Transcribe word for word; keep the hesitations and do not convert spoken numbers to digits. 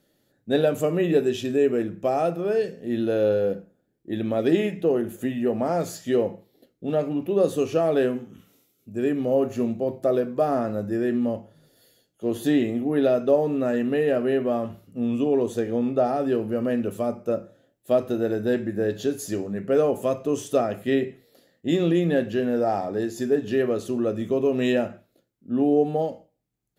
Nella famiglia decideva il padre, il, il marito, il figlio maschio, una cultura sociale, diremmo oggi un po' talebana, diremmo così, in cui la donna, ahimè, aveva un ruolo secondario, ovviamente fatta, fatte delle debite eccezioni, però fatto sta che in linea generale si reggeva sulla dicotomia l'uomo